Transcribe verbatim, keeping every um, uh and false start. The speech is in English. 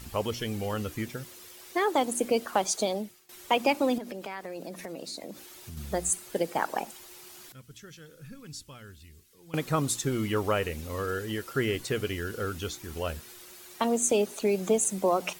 publishing more in the future? No, that is a good question. I definitely have been gathering information. Let's put it that way. Now, Patricia, who inspires you when it comes to your writing or your creativity or, or just your life? I would say through this book